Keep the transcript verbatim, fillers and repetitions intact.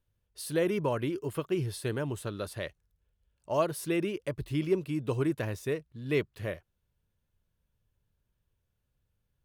Suleri body افقی حصے میں مثلث ہے اور سلیری اپیتھیلیم کی دوہری تہہ سے لیپت ہے۔